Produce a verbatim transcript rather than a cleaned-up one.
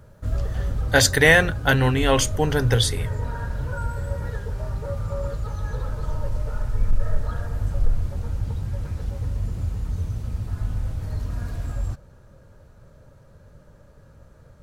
Es creen en unir els punts entre si.